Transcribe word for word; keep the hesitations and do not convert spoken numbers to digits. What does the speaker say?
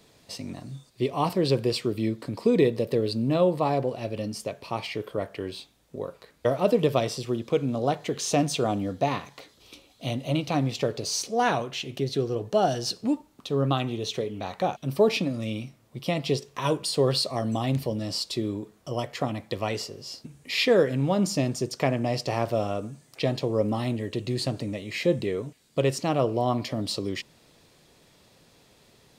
them. The authors of this review concluded that there is no viable evidence that posture correctors work. There are other devices where you put an electric sensor on your back, and anytime you start to slouch, it gives you a little buzz, whoop, to remind you to straighten back up. Unfortunately, we can't just outsource our mindfulness to electronic devices. Sure, in one sense, it's kind of nice to have a gentle reminder to do something that you should do, but it's not a long-term solution.